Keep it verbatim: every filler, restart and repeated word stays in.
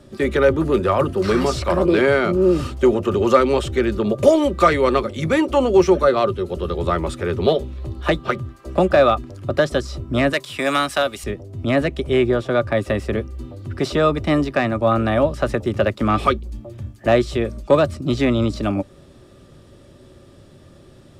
ていけない部分であると思いますからね、うん、ということでございますけれども、今回はなんかイベントのご紹介があるということでございますけれども、はい、はい、今回は私たち宮崎ヒューマンサービス宮崎営業所が開催する福祉用具展示会のご案内をさせていただきます、はい、来週ごがつにじゅうににちのも